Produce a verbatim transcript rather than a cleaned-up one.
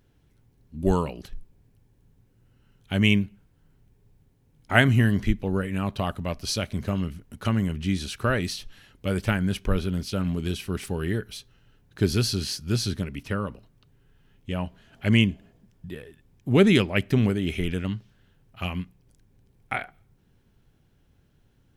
world. I mean, I'm hearing people right now talk about the second come of, coming of Jesus Christ by the time this president's done with his first four years, because this is this is going to be terrible. You know, I mean, whether you liked him, whether you hated him, um, I,